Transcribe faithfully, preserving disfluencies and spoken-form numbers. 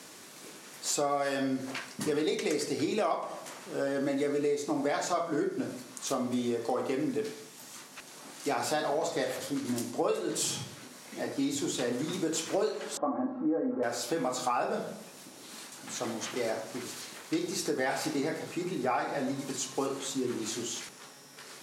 Så øh, jeg vil ikke læse det hele op, øh, men jeg vil læse nogle vers op løbende, som vi går igennem det. Jeg har sat overskriften brødet, at Jesus er livets brød, som han siger i vers femogtredive, som måske er det vigtigste vers i det her kapitel. Jeg er livets brød, siger Jesus.